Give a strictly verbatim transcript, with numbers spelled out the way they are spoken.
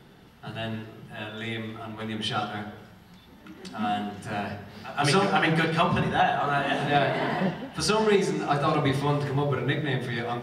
and then uh, Liam and William Shatner, and uh, I'm, in, I'm in good company there, aren't I? Yeah. Yeah. For some reason, I thought it'd be fun to come up with a nickname for you. I'm